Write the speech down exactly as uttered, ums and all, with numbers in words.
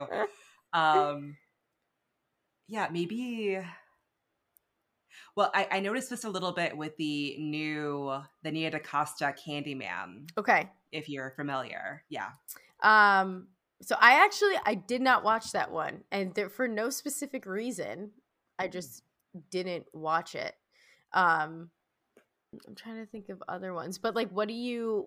um, yeah, maybe. Well, I, I noticed this a little bit with the new, the Nia DaCosta Candyman. Okay. If you're familiar. Yeah. Um. So I actually, I did not watch that one. And there, for no specific reason, I just didn't watch it. Um, I'm trying to think of other ones. But like, what do you,